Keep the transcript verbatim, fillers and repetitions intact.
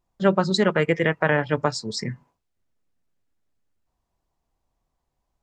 Ropa sucia, lo que hay que tirar para la ropa sucia.